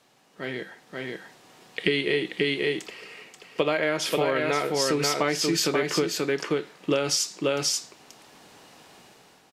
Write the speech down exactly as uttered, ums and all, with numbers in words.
Right here, right here. A eight, A eight. But I asked but for I asked not for so not spicy, so, so they put so they put less less.